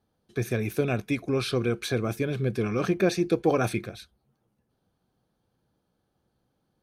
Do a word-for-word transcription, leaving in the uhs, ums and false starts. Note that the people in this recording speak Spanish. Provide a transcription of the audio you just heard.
Se especializó en artículos sobre observaciones meteorológicas y topográficas.